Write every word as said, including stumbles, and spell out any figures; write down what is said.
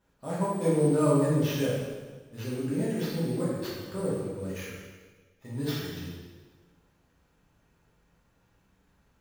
I hope they will know in the ship, as it would be interesting to witness the birth of a glacier in this region.